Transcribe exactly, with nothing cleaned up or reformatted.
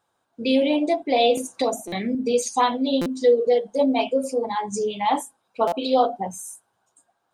During the Pleistocene, this family included the megafauna genus "Propiliopus".